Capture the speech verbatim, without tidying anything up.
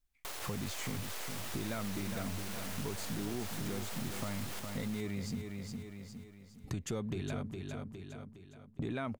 for the stream. The lamb dey down, but the wolf just dey find any reason to chop the lamb. The lamb